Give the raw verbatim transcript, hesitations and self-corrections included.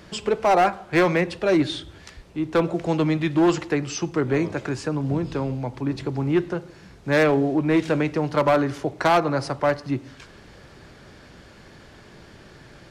nos preparar realmente para isso. E estamos com o condomínio de idoso, que está indo super bem, está crescendo muito, é uma política bonita, né? O, o Ney também tem um trabalho focado nessa parte de